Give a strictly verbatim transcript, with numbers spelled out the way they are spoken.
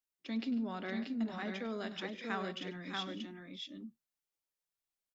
Drinking water, Drinking and water hydroelectric, and hydroelectric power, generation. power generation.